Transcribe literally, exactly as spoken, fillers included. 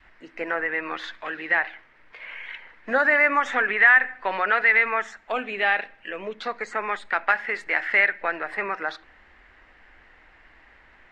y que no debemos olvidar. No debemos olvidar, como no debemos olvidar, lo mucho que somos capaces de hacer cuando hacemos las cosas.